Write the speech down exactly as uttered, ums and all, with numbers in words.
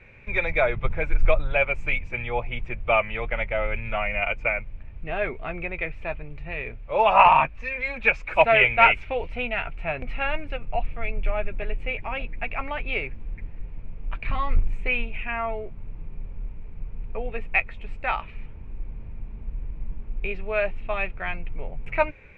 I'm going to go, because it's got leather seats and your heated bum, you're going to go a nine out of ten. No, I'm going to go seven too. Oh, you just copying me. So that's fourteen out of ten. In terms of offering drivability, I, I, I'm like you. I can't see how all this extra stuff is worth five grand more. Come